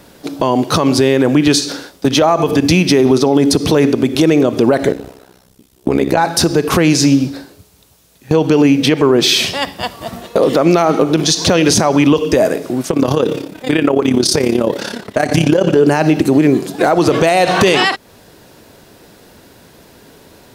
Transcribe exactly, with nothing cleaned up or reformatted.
um, comes in, and we just, the job of the D J was only to play the beginning of the record. When it got to the crazy hillbilly gibberish, I'm not, I'm just telling you this how we looked at it. We're from the hood. We didn't know what he was saying, you know. Back to you, love it, and I need to go. We didn't, that was a bad thing.